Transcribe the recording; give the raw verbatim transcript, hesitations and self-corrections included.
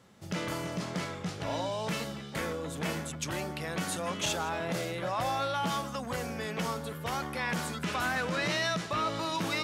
All the girls want to drink and talk shite. All of the women want to fuck and to fight. Well, Bubba